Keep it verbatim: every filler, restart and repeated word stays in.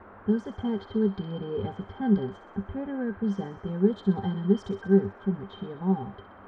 Those attached to a deity as attendants appear to represent the original animistic group from which he evolved.